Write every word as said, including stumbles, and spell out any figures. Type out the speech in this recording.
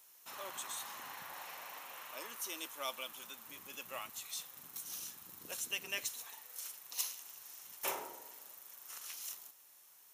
purchase. I didn't see any problems with the, with the branches. Let's take the next one.